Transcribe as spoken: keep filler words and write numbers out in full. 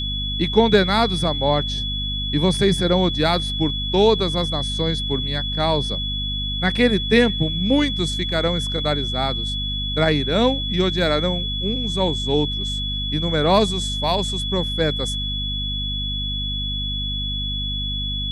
e condenados à morte, e vocês serão odiados por todas as nações por minha causa. Naquele tempo, muitos ficarão escandalizados, trairão e odiarão uns aos outros, e numerosos falsos profetas